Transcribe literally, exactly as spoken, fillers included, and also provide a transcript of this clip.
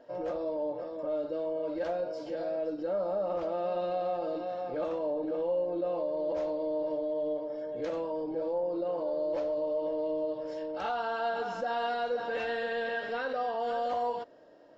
را فدایت کردم یا مولا یا مولا از ضرب غلاف